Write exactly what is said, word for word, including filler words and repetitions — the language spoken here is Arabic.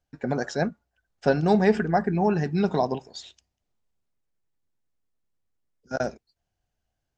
كمال اجسام، فالنوم هيفرق معاك ان هو اللي هيبني لك العضلات اصلا.